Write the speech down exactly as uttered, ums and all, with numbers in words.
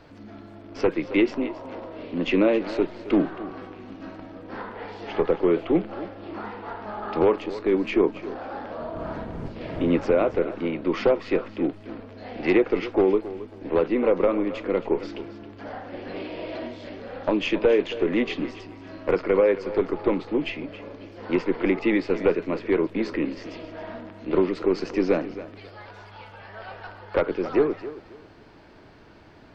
С этой песни начинается «Ту». Что такое «Ту»? Творческая учеба. Инициатор и душа всех «Ту» – директор школы Владимир Абрамович Караковский. Он считает, что личность раскрывается только в том случае, если в коллективе создать атмосферу искренности, дружеского состязания. Как это сделать?